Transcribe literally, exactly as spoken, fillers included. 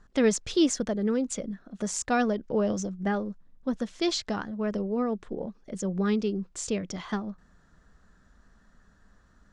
There is peace with an anointed of the scarlet oils of Bel, with the fish god where the whirlpool is a winding stair to hell.